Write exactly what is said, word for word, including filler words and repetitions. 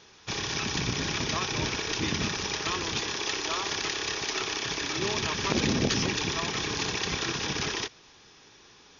Non, la